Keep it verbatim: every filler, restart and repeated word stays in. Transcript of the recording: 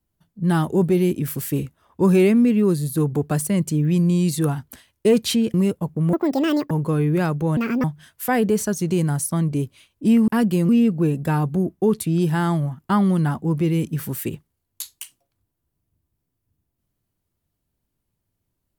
na obere ifufe. Ohere mmiri ozuzo bụ pasentị iri n'izu a. Echi nwe okpomọkụ nke naanị ogo iri abụọ na anọ. Fraịde, Satọde na Sọnde ihu a ga-enwe igwe ga-abụ otu ihe anwụ anwụ na obere ifufe.